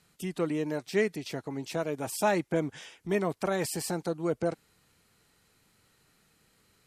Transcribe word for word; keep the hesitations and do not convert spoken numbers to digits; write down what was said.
titoli energetici, a cominciare da Saipem, meno tre virgola sessantadue per cento.